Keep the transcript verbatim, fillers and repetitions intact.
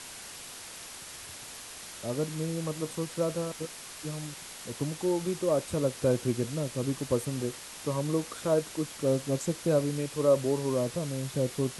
अगर मैं मतलब सोच रहा था कि हम, तुमको भी तो अच्छा लगता है क्रिकेट ना, सभी को पसंद है, तो हम लोग शायद कुछ कर, कर सकते हैं। अभी मैं थोड़ा बोर हो रहा था, मैं शायद सोच